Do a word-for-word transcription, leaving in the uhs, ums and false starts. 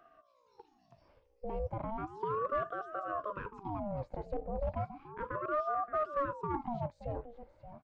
La interrelació d'aquestes entitats i l'administració pública afavoreix la força de la seva projecció.